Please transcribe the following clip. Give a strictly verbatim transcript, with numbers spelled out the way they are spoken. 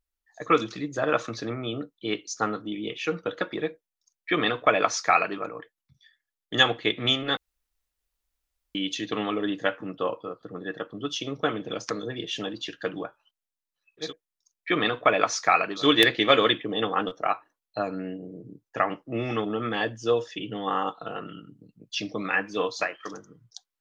è quello di utilizzare la funzione mean e standard deviation per capire più o meno qual è la scala dei valori. Vediamo che mean ci ritorna un valore di tre virgola cinque, mentre la standard deviation è di circa due. Più o meno qual è la scala dei valori? Vuol dire che i valori più o meno vanno tra, um, tra uno, uno e mezzo fino a um, cinque e mezzo, sei probabilmente.